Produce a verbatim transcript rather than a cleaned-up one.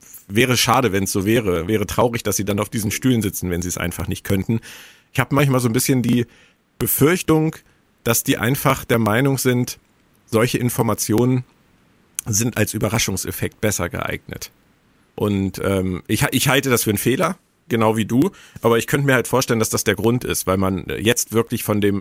wäre schade, wenn es so wäre. Wäre traurig, dass sie dann auf diesen Stühlen sitzen, wenn sie es einfach nicht könnten. Ich habe manchmal so ein bisschen die Befürchtung, dass die einfach der Meinung sind, solche Informationen sind als Überraschungseffekt besser geeignet. Und ähm, ich, ich halte das für einen Fehler, genau wie du, aber ich könnte mir halt vorstellen, dass das der Grund ist, weil man jetzt wirklich von dem